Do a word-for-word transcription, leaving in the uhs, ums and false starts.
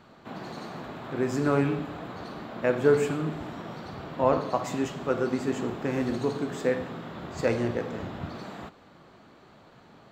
Resin oil absorption और oxidation पद्धति से सोखते हैं, जिनको क्विक सेट स्याहियाँ कहते हैं।